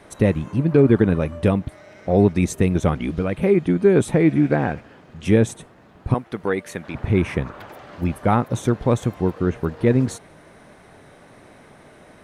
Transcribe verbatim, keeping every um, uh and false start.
steady. Even though they're going to like dump all of these things on you, be like, hey, do this, hey, do that. Just pump the brakes and be patient. We've got a surplus of workers. We're getting